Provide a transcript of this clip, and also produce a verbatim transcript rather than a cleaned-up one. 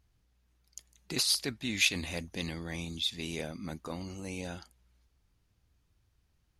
Distribution had been arranged via Magnolia.